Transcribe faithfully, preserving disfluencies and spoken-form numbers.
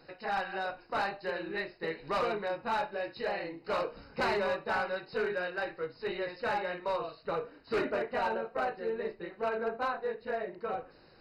Califragilistic Roman Pavlichenko came down to the lake from C S K A and Moscow. Supercalifragilistic Roman Pavlichenko.